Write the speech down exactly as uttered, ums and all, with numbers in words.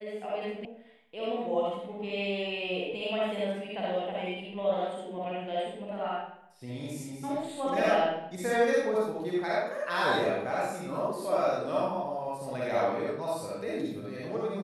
vezes, ao mesmo tempo, eu não gosto, porque tem umas cenas que o Itadori tá meio que implorando Sukuna pra ajudar e Sukuna tá lá. Sim, sim, sim. Não sou Não, apegado. isso aí é depois, porque o cara é canalha. O cara, assim, não só não é uma uma relação legal. Eu, nossa, terrível. Eu não vou